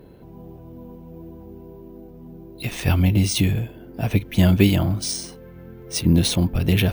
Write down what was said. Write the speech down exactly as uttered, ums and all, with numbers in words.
et fermez les yeux avec bienveillance s'ils ne sont pas déjà